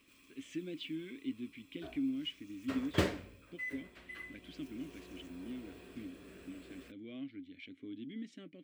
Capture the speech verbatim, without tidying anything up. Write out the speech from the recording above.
C'est Mathieu et depuis quelques mois je fais des vidéos sur pourquoi. Bah, tout simplement parce que j'aime bien la couille. Vous commencez à le savoir, je le dis à chaque fois au début, mais c'est important.